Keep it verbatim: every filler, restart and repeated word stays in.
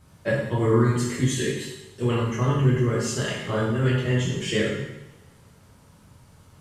of a room's acoustics that when I'm trying to enjoy a snack, I have no intention of sharing.